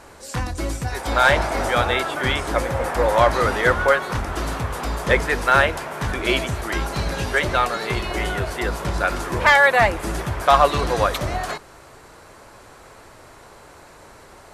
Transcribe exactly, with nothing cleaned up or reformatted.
It's nine, we're on H three coming from Pearl Harbor or the airport. Exit nine to eighty-three. Straight down on eighty-three, you'll see us on the side of the road. Paradise. Kahaluu, Hawaii.